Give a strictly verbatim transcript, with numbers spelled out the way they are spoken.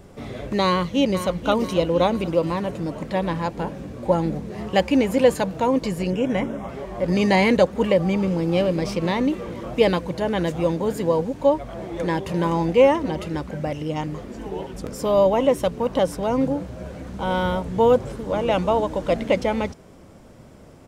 Na hii ni sub county ya Lurambi, ndio maana tumekutana hapa kwangu. Lakini zile sub county zingine ninaenda kule mimi mwenyewe mashinani, pia nakutana na viongozi wa huko na tunaongea na tunakubaliana. So wale supporters wangu uh, both wale ambao wako katika chama